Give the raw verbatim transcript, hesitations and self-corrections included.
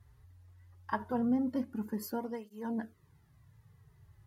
Actualmente es profesor de guion